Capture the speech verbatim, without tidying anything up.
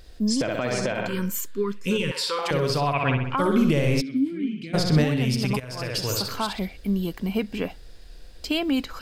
step by step. And Socho is offering thirty days of free guest amenities to guest X listeners.